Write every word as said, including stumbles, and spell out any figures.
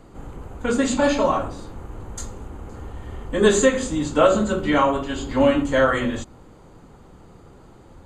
Because they specialize. In the sixties, dozens of geologists joined Carey and his